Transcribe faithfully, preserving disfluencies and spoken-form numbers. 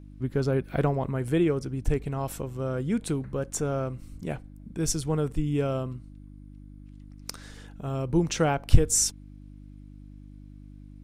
because I, I don't want my video to be taken off of uh, YouTube. But uh, yeah, this is one of the um, uh, boom trap kits.